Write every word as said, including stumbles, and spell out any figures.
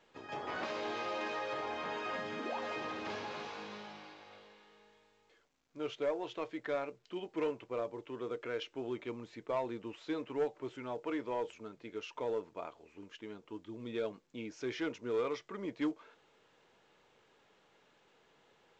Na Estela está a ficar tudo pronto para a abertura da creche pública municipal e do Centro Ocupacional para Idosos na antiga Escola de Barros. O investimento de um milhão e seiscentos mil euros permitiu